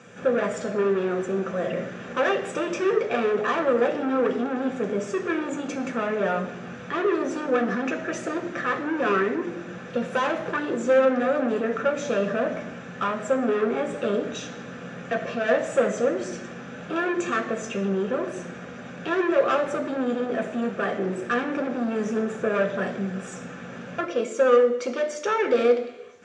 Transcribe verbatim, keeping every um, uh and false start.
the rest of my nails in glitter. Alright, stay tuned and I will let you know what you need for this super easy tutorial. I'm using one hundred percent cotton yarn, a five point zero millimeter crochet hook, also known as H, a pair of scissors, and tapestry needles, and you'll also be needing a few buttons. I'm going to be using four buttons. Okay, so to get started,